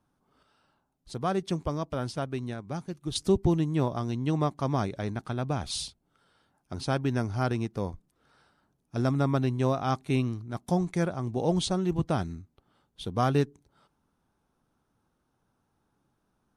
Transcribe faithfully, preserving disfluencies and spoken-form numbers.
Sabalit yung pangapalan, sabi niya, bakit gusto po ninyo ang inyong mga kamay ay nakalabas? Ang sabi ng haring ito, alam naman ninyo aking nakonquer ang buong sanlibutan, sabalit